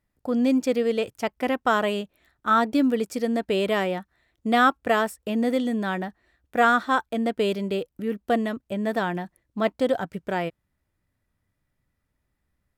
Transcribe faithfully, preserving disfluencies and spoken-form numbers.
കുന്നിൻചെരുവിലെ ചക്കരപ്പാറയെ ആദ്യം വിളിച്ചിരുന്ന പേരായ നാ പ്രാസ് എന്നതിൽനിന്നാണ് പ്രാഹ എന്ന പേരിന്റെ വ്യുൽപ്പന്നം എന്നതാണ് മറ്റൊരു അഭിപ്രായം.